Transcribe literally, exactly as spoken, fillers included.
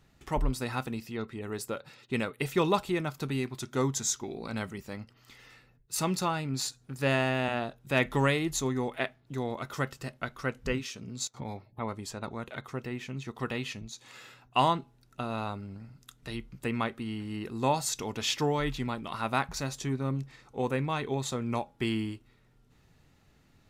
problems they have in Ethiopia is that, you know, if you're lucky enough to be able to go to school and everything, sometimes their their grades or your your accredita- accreditations, or however you say that word, accreditations, your gradations, aren't um, they they might be lost or destroyed. You might not have access to them, or they might also not be